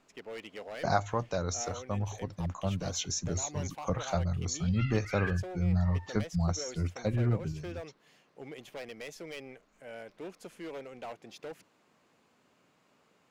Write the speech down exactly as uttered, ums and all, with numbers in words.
به افراد در استخدام خود امکان دسترسی به سازوکار خبررسانی بهتر و به مراتب مؤثرتری را بدهید.